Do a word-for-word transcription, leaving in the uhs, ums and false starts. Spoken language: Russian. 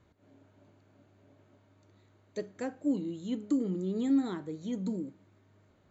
так какую еду мне не надо еду